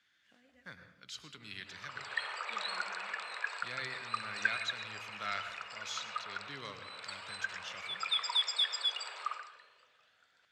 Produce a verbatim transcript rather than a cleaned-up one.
Ja, het is goed om je hier te hebben. Jij en uh, Jaap zijn hier vandaag als het uh, duo uh, tijdens de shuffle.